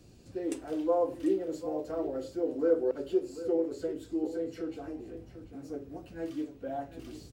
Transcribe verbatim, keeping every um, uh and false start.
State. I love being in a small town where I still live, where my kids still go to the same school, same church I did. And it's like, what can I give back to this